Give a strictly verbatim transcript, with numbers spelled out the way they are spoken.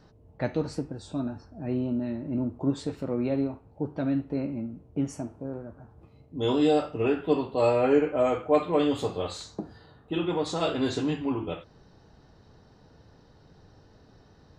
catorce personas ahí en, en un cruce ferroviario justamente en, en San Pedro de la Paz. Me voy a retrotraer a cuatro años atrás. ¿Qué es lo que pasaba en ese mismo lugar?